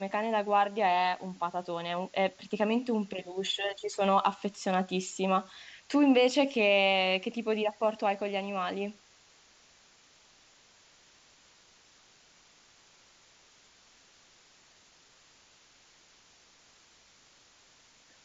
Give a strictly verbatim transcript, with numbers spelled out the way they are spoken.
come cane da guardia è un patatone, è, un- è praticamente un peluche, ci sono affezionatissima. Tu invece che, che tipo di rapporto hai con gli animali?